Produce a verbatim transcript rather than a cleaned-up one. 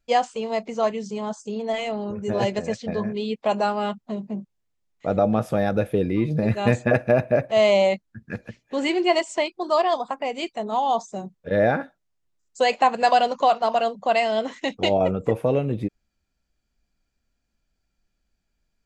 assim, um episódiozinho assim, né? Um de leve assim, antes de dormir, para dar uma Pra dar uma sonhada feliz, né? coisa assim. É, inclusive, um dia desse aí com dorama, você acredita? Nossa, É? sou aí que tava namorando, co- namorando coreana. Ó, não tô falando disso.